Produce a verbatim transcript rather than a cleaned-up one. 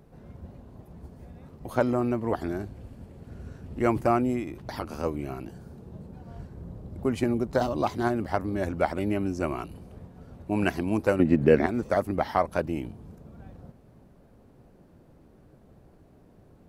وخلونا بروحنا. يوم ثاني حققوا ويانا كل شيء. قلت له والله احنا هاي بحر المياه البحرينيه من زمان، مو من الحين، مو تونا جدا، احنا تعرف البحار قديم.